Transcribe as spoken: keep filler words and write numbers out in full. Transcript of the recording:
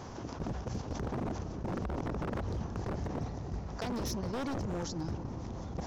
Конечно, верить можно.